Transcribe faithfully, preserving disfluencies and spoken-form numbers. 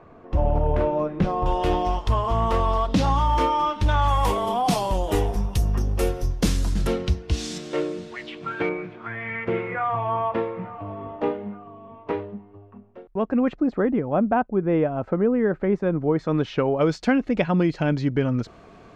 Oh no, no, no. Witch Blues Radio. Welcome to Witch Blues Radio. I'm back with a uh, familiar face and voice on the show. I was trying to think of how many times you've been on this